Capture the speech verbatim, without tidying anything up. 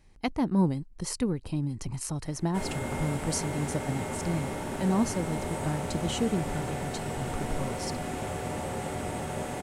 At that moment, the steward came in to consult his master upon the proceedings of the next day, and also with regard to the shooting party which had been proposed.